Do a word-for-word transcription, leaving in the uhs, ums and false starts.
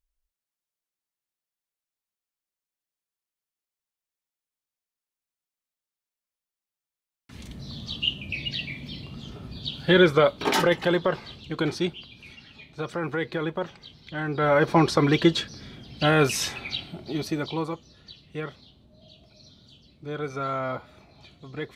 Here is the brake caliper. You can see the front brake caliper, and uh, I found some leakage. As you see the close-up here, there is a brake